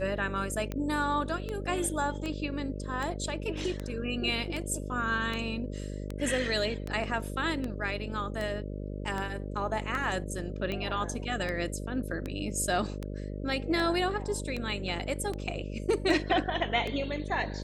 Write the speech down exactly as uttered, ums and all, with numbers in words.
good. I'm always like, no, don't you guys love the human touch? I can keep doing it. It's fine. Because I really, I have fun writing all the uh, all the ads and putting it all together. It's fun for me. So I'm like, no, we don't have to streamline yet. It's okay. That human touch.